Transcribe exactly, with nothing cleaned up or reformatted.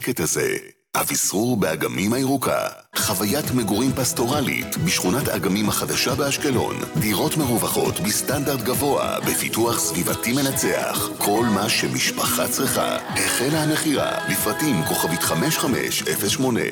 קטע זה. אביסרור באגמים הירוקה. חוויית מגורים פסטורלית בשכונת אגמים החדשה באשקלון. דירות מרווחות בסטנדרט גבוה, בפיתוח סביבתי מנצח. כל מה שמשפחה צריכה. החלה המחירה. לפרטים כוכבית חמש חמש אפס שמונה.